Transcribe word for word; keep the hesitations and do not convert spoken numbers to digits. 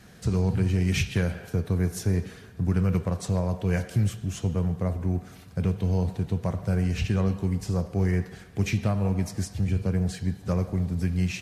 se dohodli, že ještě v této věci budeme dopracovávat to, jakým způsobem opravdu do toho tyto partnery ještě daleko více zapojit. Počítáme logicky s tím, že tady musí být daleko intenzivnější